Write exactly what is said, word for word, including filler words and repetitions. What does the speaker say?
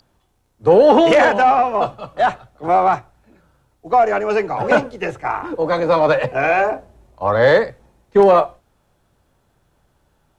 どうも。いや、どうも。いや、こんばんは。おかわりありませんか。お元気ですか。おかげさまで。えー、あれ、今日は